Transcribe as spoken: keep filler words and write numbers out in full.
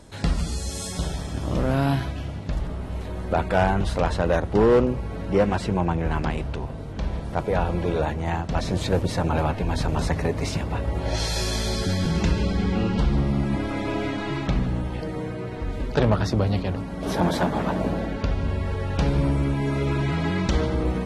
Laura. Bahkan setelah sadar pun dia masih memanggil nama itu. Tapi alhamdulillahnya pasien sudah bisa melewati masa-masa kritisnya, Pak. Terima kasih banyak ya, Dok. Sama-sama, Pak.